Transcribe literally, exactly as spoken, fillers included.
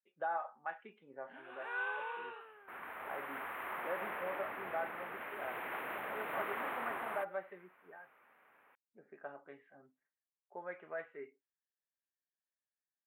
dá mais que quinze acima da aí leva em conta que um dado não é viciado. Aí eu falei, mas como é que um dado vai ser viciado? Eu ficava pensando, como é que vai ser?